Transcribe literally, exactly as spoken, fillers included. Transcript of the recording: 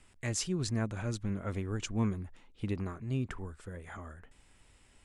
As he was now the husband of a rich woman, he did not need to work very hard.